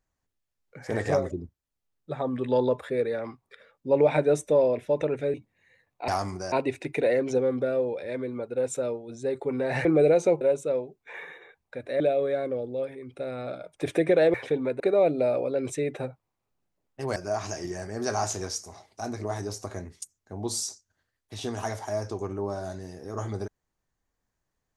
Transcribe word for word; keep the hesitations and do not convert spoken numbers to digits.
فينك يا عم كده؟ الحمد لله، الله بخير يا عم. والله الواحد يا اسطى الفترة اللي فاتت يا عم ده قعد يفتكر أيام زمان بقى وأيام المدرسة وإزاي كنا أيام المدرسة ومدرسة وكانت آلة أوي يعني. والله أنت بتفتكر أيام في المدرسة كده ولا ولا نسيتها؟ ايوه، ده احلى ايام، ايام زي العسل يا اسطى. انت عندك الواحد يا اسطى كان كان بص، كانش يعمل حاجه في حياته غير اللي هو يعني يروح المدرسه